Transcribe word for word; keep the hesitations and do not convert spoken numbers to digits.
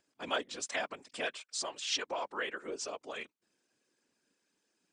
I might just happen to catch some ship operator who is up late.